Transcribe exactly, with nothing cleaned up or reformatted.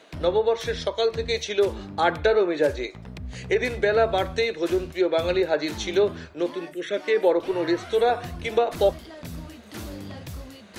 নববর্ষের সকাল থেকেই ছিল আড্ডার মেজাজে। এদিন বেলা বাড়তেই ভোজনপ্রিয় বাঙালি হাজির ছিল নতুন পোশাকে বড় কোনো রেস্তোরাঁ কিংবা